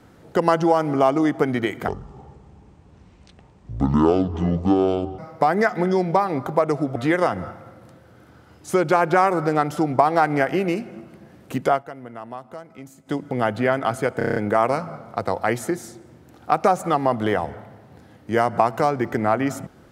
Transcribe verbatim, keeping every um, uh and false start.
kemajuan melalui pendidikan. Beliau juga banyak menyumbang kepada hubungan jiran. Sejajar dengan sumbangannya ini, kita akan menamakan Institut Pengajian Asia Tenggara atau I S I S atas nama beliau. Ia bakal dikenali